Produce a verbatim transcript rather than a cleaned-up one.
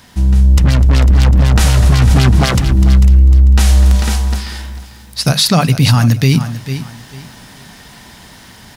So that's slightly behind the beat.